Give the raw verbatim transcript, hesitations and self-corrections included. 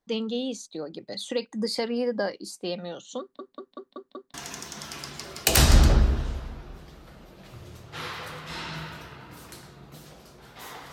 dengeyi istiyor gibi. Sürekli dışarıyı da isteyemiyorsun.